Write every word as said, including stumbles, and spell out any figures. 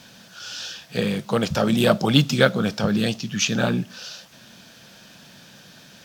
eh, con estabilidad política, con estabilidad institucional.